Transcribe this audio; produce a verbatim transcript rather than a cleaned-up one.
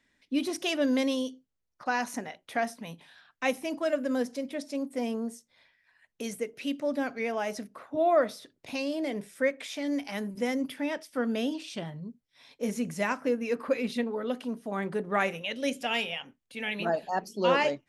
You just gave a mini class in it. Trust me. I think one of the most interesting things is that people don't realize, of course, pain and friction and then transformation is exactly the equation we're looking for in good writing. At least I am. Do you know what I mean? Right, absolutely. I,